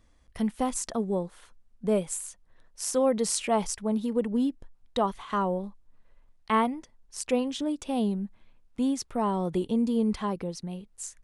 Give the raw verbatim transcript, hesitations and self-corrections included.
Confessed a wolf, this, sore distressed when he would weep, doth howl. And, strangely tame, these prowl the Indian tiger's mates.